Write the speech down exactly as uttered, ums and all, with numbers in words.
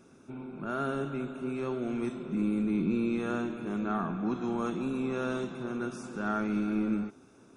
مالك يوم الدين إياك نعبد وإياك نستعين